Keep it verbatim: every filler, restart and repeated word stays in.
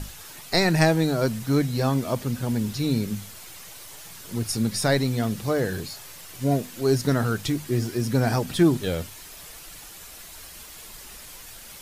and having a good young up-and-coming team with some exciting young players won't is going to hurt too is is going to help too. Yeah.